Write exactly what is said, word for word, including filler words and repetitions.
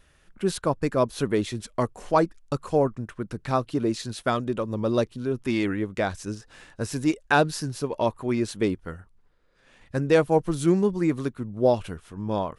Spectroscopic observations are quite accordant with the calculations founded on the molecular theory of gases as to the absence of aqueous vapor, and therefore presumably of liquid water from Mars.